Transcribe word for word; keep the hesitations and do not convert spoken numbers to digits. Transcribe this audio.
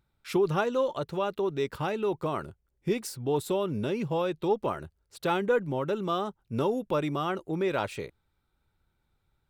શોધાયેલો અથવા તો દેખાયેલો કણ, હિગ્સ બોસોન નહીં હોય તો પણ, સ્ટાન્ડર્ડ મોડલમાં, નવું પરિમાણ ઉમેરાશે.